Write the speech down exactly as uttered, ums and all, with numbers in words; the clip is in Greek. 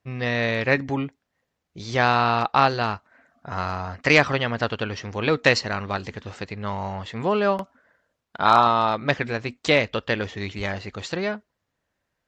Red Bull για άλλα α, τρία χρόνια μετά το τέλος του συμβολαίου, τέσσερα αν βάλετε και το φετινό συμβόλαιο, α, μέχρι δηλαδή και το τέλος του δύο χιλιάδες είκοσι τρία.